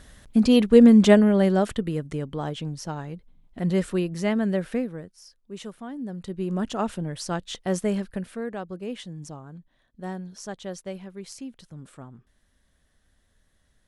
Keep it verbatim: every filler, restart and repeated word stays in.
Indeed, women generally love to be of the obliging side, and if we examine their favorites, we shall find them to be much oftener such as they have conferred obligations on than such as they have received them from.